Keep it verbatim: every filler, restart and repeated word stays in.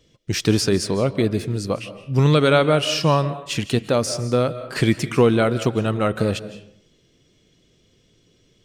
Müşteri sayısı olarak bir hedefimiz var. Bununla beraber şu an şirkette aslında kritik rollerde çok önemli arkadaşlar